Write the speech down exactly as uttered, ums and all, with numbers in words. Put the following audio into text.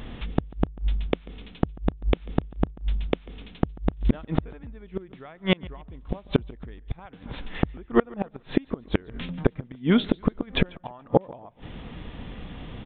Now, instead of individually dragging and dropping clusters to create patterns, Liquid Rhythm has a sequencer that can be used to quickly turn on or off